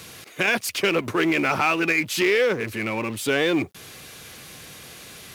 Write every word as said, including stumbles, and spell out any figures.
That's gonna bring in the holiday cheer, if you know what I'm saying.